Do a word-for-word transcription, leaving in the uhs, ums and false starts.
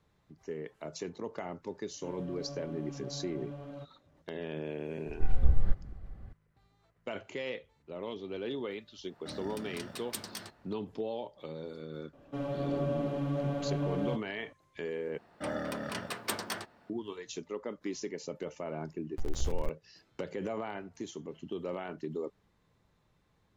a centrocampo che sono due esterni difensivi, eh, perché la rosa della Juventus in questo momento non può eh, secondo me eh, uno dei centrocampisti che sappia fare anche il difensore, perché davanti, soprattutto davanti dove